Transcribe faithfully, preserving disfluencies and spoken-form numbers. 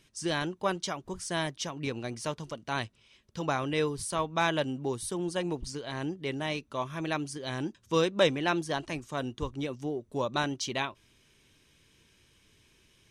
dự án quan trọng quốc gia trọng điểm ngành giao thông vận tải. Thông báo nêu sau ba lần bổ sung danh mục dự án, đến nay có hai mươi lăm dự án với bảy mươi lăm dự án thành phần thuộc nhiệm vụ của Ban chỉ đạo.